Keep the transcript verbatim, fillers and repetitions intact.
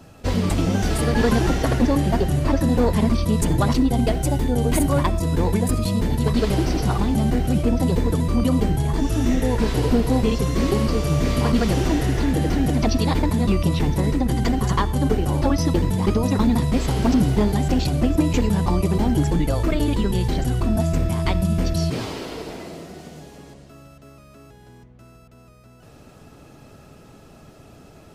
이번 역폭 방송 대가격 하루 손으로 갈아주시기 원하십니다는 열차가 들어오고 있습니다. 안쪽으로 물러서 주시기 이번 이번 역은 수서 마이 넘버 트리 대모산역 호동 무룡역입니다. 한국 통로로 보고 보고 내리실 분은 오른쪽입니다. 이번 역은 한국 통로로 통로 잠시 뒤나 하단 You can transfer to the 안남 앞부동 도로로 서울수역입니다. The doors are on your left. This is the last station. Please make sure you have all your belongings. 오늘도 코레일을 이용해 주셔서 고맙습니다. 안녕히 가십시오.